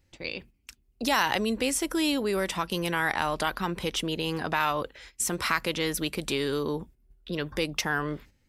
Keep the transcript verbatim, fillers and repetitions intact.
tree. Yeah, I mean, basically we were talking in our Elle dot com pitch meeting about some packages we could do, you know, big term